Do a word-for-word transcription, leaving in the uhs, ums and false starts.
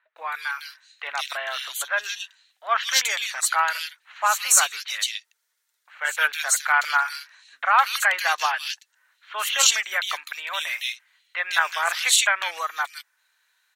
મૂકવાના તેના પ્રયાસો બદલ ઓસ્ટ્રેલિયન સરકાર ફાંસીવાદી છે. ફેડરલ સરકારના ડ્રાફ્ટ કાયદા બાદ સોશિયલ મીડિયા કંપનીઓને તેમના વાર્ષિક ટર્નઓવરના